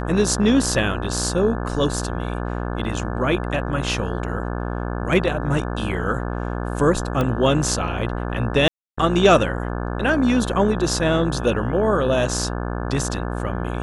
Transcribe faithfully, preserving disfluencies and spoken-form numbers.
And this new sound is so close to me. It is right at my shoulder, right at my ear, first on one side and then on the other. And I'm used only to sounds that are more or less distant from me.